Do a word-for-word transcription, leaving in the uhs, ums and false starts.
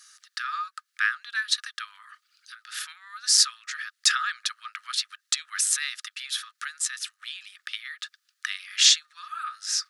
The dog bounded out of the door, and before the soldier had time to wonder what he would do or say if the beautiful princess really appeared, there she was.